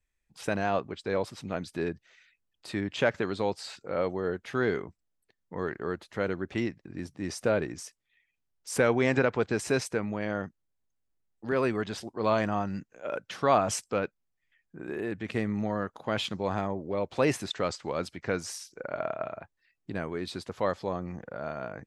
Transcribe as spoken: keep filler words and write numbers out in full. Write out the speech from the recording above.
sent out, which they also sometimes did, to check that results uh, were true, or or to try to repeat these these studies. So we ended up with this system where really we're just relying on uh, trust, but it became more questionable how well placed this trust was, because uh, you know, it's just a far-flung uh,